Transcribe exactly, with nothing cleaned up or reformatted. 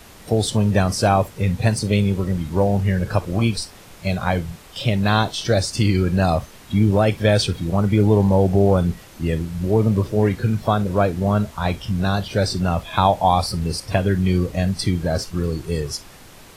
full swing down south. In Pennsylvania, we're going to be rolling here in a couple weeks, and I cannot stress to you enough, if you like vests or if you want to be a little mobile and you wore them before, you couldn't find the right one, I cannot stress enough how awesome this tethered new M two vest really is.